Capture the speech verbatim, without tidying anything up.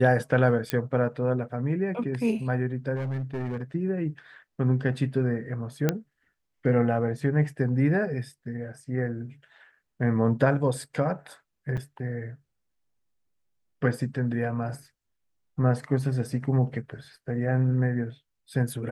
Ya está la versión para toda la familia, que Ok. es mayoritariamente divertida y con un cachito de emoción. Pero la versión extendida, este, así el, el Montalvo Scott, este, pues sí tendría más, más cosas así como que pues estarían medios censuradas.